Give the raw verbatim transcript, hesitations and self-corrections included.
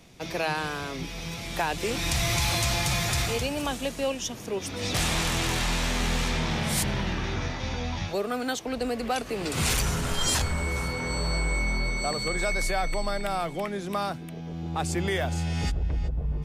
Άκρα κάτι. Η Ειρήνη μας βλέπει όλους τους εχθρούς της. Μπορούν να μην ασχολούνται με την πάρτι μου. Καλώς ορίσατε σε ακόμα ένα αγώνισμα ασυλίας.